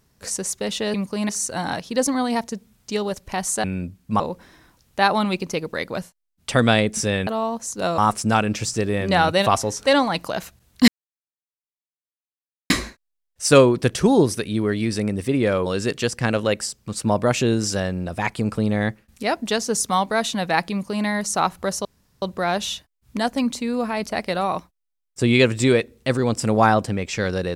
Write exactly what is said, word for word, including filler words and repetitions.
suspicious cleaners. Uh, he doesn't really have to deal with pests. And mo- that one we can take a break with. Termites and at all, so. Moths not interested in no, they fossils. They don't like Cliff. So the tools that you were using in the video, is it just kind of like small brushes and a vacuum cleaner? Yep, just a small brush and a vacuum cleaner, soft bristled brush. Nothing too high-tech at all. So you got to do it every once in a while to make sure that it